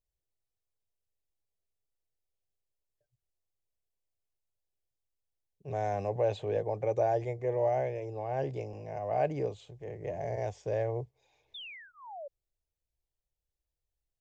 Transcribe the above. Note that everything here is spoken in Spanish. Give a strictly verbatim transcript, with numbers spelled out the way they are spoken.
Mano, pues eso voy a contratar a alguien que lo haga y no a alguien, a varios que, que hagan aseo.